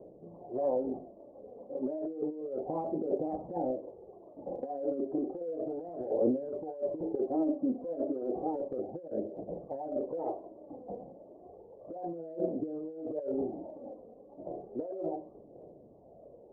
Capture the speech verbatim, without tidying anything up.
long, and that is we're a top of the top tank, while it controls the level, and therefore keeps the constant pressure of half of head on the crop. Then there is a level